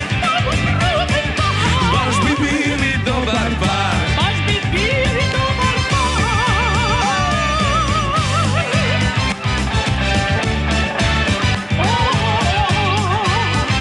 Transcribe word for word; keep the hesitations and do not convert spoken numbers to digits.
Vais beber e tomar paz. Vais beber e tomar